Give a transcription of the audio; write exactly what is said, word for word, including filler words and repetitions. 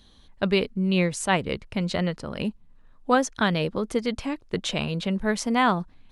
a bit nearsighted congenitally, was unable to detect the change in personnel